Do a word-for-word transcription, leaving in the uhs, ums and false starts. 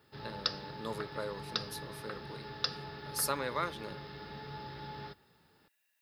э, новые правила финансового фэрплей. Самое важное